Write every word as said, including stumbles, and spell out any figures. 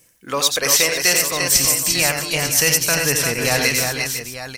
Los presentes consistían en cestas de cereales,